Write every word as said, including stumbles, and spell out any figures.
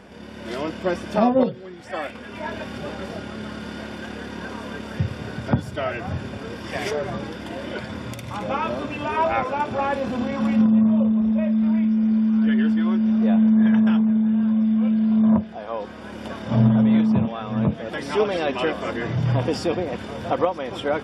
You don't press the top button when you start. I just started. I'm about to be loud, but I'm riding the rear wheel. You got yours going? Yeah. I hope. I haven't used it in a while. I'm assuming I, I'm assuming I, I brought my instructor.